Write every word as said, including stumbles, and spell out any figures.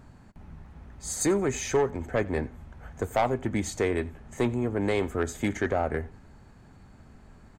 Sue was short and pregnant, the father-to-be stated, thinking of a name for his future daughter.